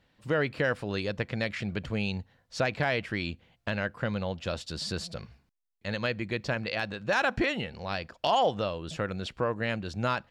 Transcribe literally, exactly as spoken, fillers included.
very carefully at the connection between psychiatry and our criminal justice system. And it might be a good time to add that that opinion, like all those heard on this program, does not